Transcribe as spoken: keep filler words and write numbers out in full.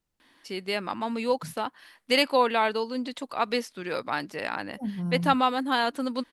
Şey diyemem ama yoksa direkt oralarda olunca çok abes duruyor bence yani. Hı Ve hı. tamamen hayatını